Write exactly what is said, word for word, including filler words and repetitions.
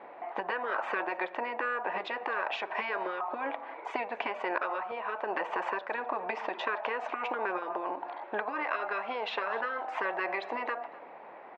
دەما سەردەگرتنێدا بە هەجێتا شبهەیە ماقول سی و دو کەسên ئاواهی هاتن دەستەسەرکردن و بیست و چوار کەس ڕۆژنامەوان بوون. لە گۆڕی ئاگاهیên شاهدان سەردەگرتنێدا